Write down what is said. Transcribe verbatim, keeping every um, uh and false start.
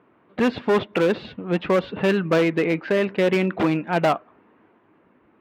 This fortress, which was held by the exiled Carian queen Ada.